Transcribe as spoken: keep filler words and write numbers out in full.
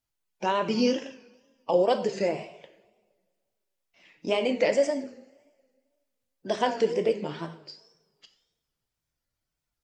تعبير او رد فعل. يعني انت اساسا دخلت ارتباط مع حد